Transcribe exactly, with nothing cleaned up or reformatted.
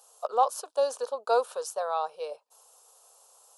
Lots of those little gophers there are here.